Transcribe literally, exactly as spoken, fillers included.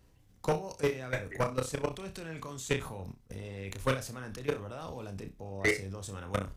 ¿Cómo? Eh, a ver, cuando se votó esto en el Consejo, eh, que fue la semana anterior, ¿verdad? O, la ante- o hace dos semanas. Bueno,